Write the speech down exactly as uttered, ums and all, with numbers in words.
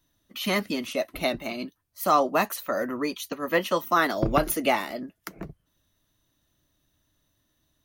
championship campaign saw Wexford reach the provincial final once again.